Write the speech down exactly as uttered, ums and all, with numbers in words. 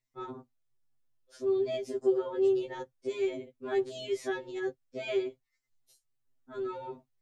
まあ、そのねずこが鬼になって、まあ義勇さんに会って、あの